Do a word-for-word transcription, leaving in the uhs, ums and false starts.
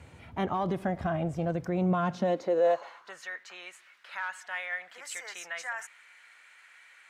and all different kinds. You know, the green matcha to the dessert teas. Cast iron keeps this your tea nice and...